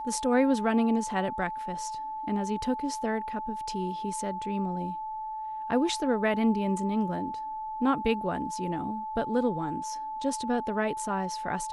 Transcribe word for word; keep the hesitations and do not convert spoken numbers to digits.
The story was running in his head at breakfast, and as he took his third cup of tea, he said dreamily, "I wish there were Red Indians in England. Not big ones, you know, but little ones, just about the right size for us to